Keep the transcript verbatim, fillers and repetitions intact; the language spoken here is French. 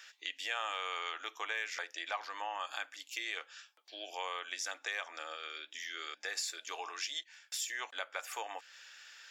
eh bien, euh, le collège a été largement impliqué pour les internes du D E S d'urologie sur la plateforme.